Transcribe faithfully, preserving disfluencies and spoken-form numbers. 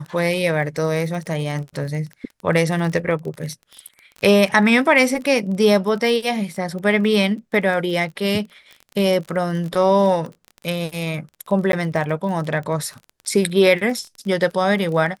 puede llevar todo eso hasta allá, entonces por eso no te preocupes. Eh, a mí me parece que diez botellas está súper bien, pero habría que eh, pronto eh, complementarlo con otra cosa. Si quieres, yo te puedo averiguar